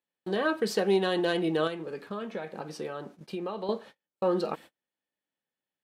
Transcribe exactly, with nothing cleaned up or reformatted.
Now for seventy-nine ninety-nine with a contract, obviously on T-Mobile, phones are